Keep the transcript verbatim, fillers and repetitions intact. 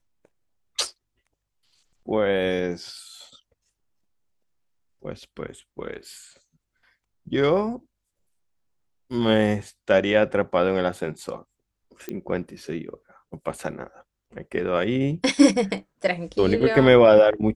Pues, pues, pues, pues. Yo me estaría atrapado en el ascensor. cincuenta y seis horas. No pasa nada. Me quedo ahí. Lo único que me Tranquilo. va a dar